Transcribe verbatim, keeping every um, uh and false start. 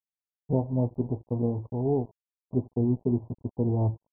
Я вновь предоставляю слово представителю секретариата.